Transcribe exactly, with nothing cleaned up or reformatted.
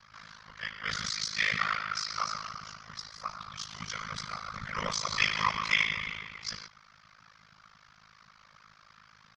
E questo sistema si basa su questo fatto di distruggere lo Stato, perché loro sapevano che